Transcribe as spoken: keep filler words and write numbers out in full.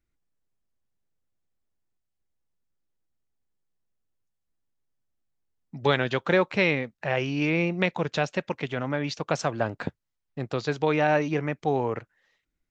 Bueno, yo creo que ahí me corchaste porque yo no me he visto Casablanca. Entonces voy a irme por